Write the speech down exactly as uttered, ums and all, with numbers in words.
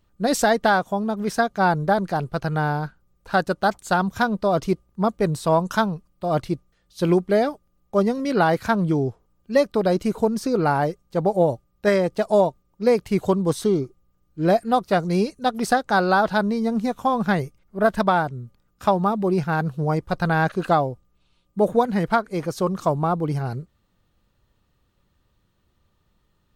ในสายตาของนักวิชาการด้านการพัฒนาถ้าจะตัดสามครั้งต่ออาทิตย์มาเป็นสองครั้งต่ออาทิตย์สรุปแล้วก็ยังมีหลายครั้งอยู่เลขตัวใดที่คนซื้อหลายจะบ่ออกแต่จะออกเลขที่คนบ่ซื้อและนอกจากนี้นักวิชาการลาวท่านนี้ยังเรียกร้องให้รัฐบาลเข้ามาบริหารหวยพัฒนาคือเก่าบ่ควรให้ภาคเอกชนเข้ามาบริหาร